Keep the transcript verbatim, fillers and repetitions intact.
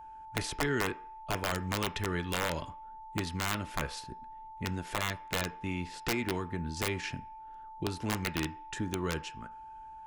The spirit of our military law is manifested in the fact that the state organization was limited to the regiment.